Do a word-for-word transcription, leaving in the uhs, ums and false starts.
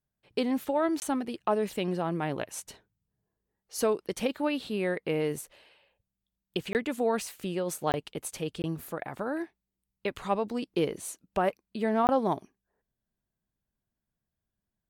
it informs some of the other things on my list. So the takeaway here is, if your divorce feels like it's taking forever, it probably is, but you're not alone.